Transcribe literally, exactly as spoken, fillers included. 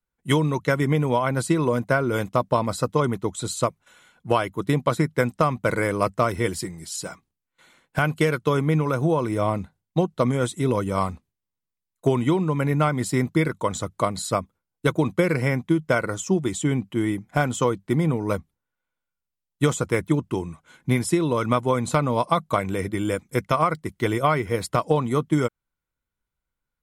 Junnu kävi minua aina silloin tällöin tapaamassa toimituksessa, vaikutinpa sitten Tampereella tai Helsingissä. Hän kertoi minulle huoliaan, mutta myös ilojaan. Kun Junnu meni naimisiin Pirkkonsa kanssa ja kun perheen tytär Suvi syntyi, hän soitti minulle. Jos sä teet jutun, niin silloin mä voin sanoa Akkain lehdille, että artikkeli aiheesta on jo työ.